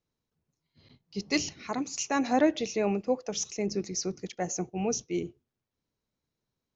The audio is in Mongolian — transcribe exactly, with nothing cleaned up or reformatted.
Гэтэл харамсалтай нь хорио жилийн өмнө түүх дурсгалын зүйлийг сүйтгэж байсан хүмүүс бий.